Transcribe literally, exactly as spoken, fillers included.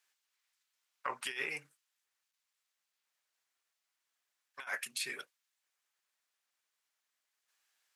Ok. Ah, qué chido.